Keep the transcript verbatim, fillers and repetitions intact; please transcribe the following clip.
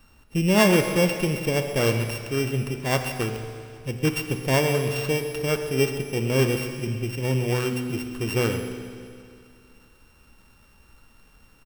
He now refreshed himself by an excursion to Oxford, at which the following short characteristical notice in his own words is preserved.